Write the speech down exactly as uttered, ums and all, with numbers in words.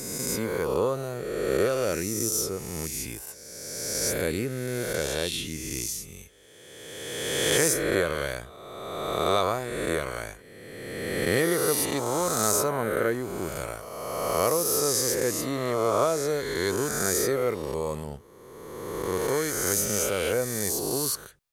Симеона Эларивица Мудит. Старинные очевидцы. Часть первая. Глава первая. Мелеховский двор на самом краю хутора. Ворота со скотиньего ваза ведут на север к Дону. Крутой восьмисаженный спуск